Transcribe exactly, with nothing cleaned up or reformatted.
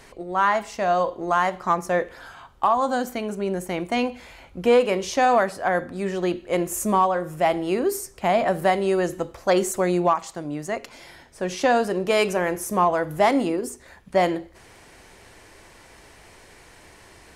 Live show, live concert, all of those things mean the same thing. Gig and show are, are usually in smaller venues, okay? A venue is the place where you watch the music. So shows and gigs are in smaller venues than